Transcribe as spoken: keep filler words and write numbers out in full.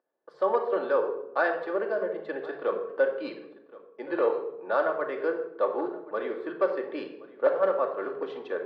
సంవత్సరంలో ఆయన చివరిగా నటించిన చిత్రం తర్కీబ్. ఇందులో నానా పటేకర్, తబూ మరియు శిల్పా శెట్టి ప్రధాన పాత్రలు పోషించారు.